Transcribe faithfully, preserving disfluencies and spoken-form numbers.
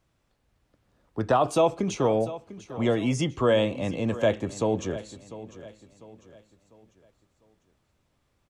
Without self-control, we are easy prey and ineffective soldiers.